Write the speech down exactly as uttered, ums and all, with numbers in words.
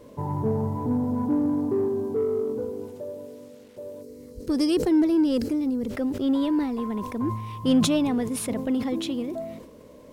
புதுகை பண்பலை நேயர்கள் அனைவருக்கும் இனிய மாலை வணக்கம். இன்றைய நமது சிறப்பு நிகழ்ச்சியில்